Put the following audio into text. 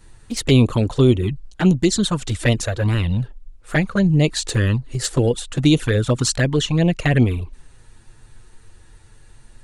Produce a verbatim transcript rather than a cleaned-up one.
This being concluded, and the business of defence at an end, Franklin next turned his thoughts to the affairs of establishing an academy.